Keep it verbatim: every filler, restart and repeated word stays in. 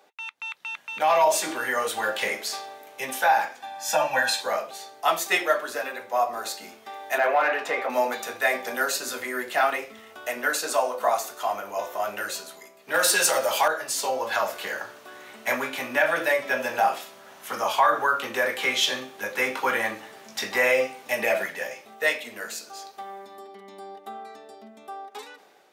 Not all superheroes wear capes. In fact, some wear scrubs. I'm State Representative Bob Murski, and I wanted to take a moment to thank the nurses of Erie County and nurses all across the Commonwealth on Nurses Week. Nurses are the heart and soul of healthcare, and we can never thank them enough for the hard work and dedication that they put in today and every day. Thank you, nurses.